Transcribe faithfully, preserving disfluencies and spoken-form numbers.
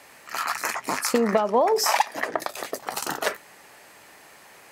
two bubbles.